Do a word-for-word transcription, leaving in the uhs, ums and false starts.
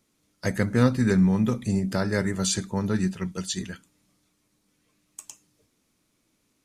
Ai Campionati del mondo in Italia arriva seconda dietro al Brasile.